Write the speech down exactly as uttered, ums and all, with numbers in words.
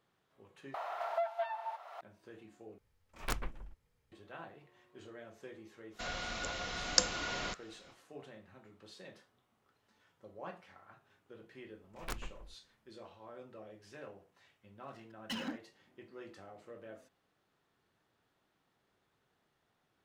or two and thirty-four today is around thirty-three thousand dollars, an increase of fourteen hundred percent. The white car that appeared in the modern shots is a Hyundai Excel. In nineteen ninety-eight it retailed for about